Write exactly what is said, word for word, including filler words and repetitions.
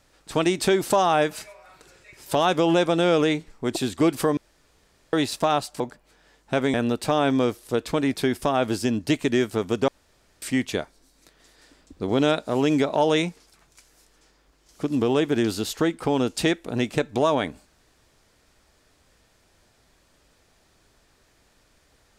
twenty-two five. five eleven early, which is good for a very fast dog. Having and the time of uh, twenty-two five is indicative of a dog future. The winner, Alinga Ollie. Couldn't believe it. He was a street corner tip and he kept blowing.